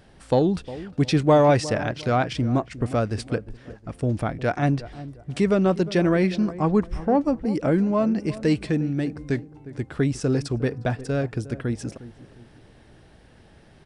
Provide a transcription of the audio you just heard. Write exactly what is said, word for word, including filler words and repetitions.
fold, which is where I sit actually. I actually much prefer this flip uh, form factor, and give another generation, I would probably own one if they can make the, the crease a little bit better, because the crease is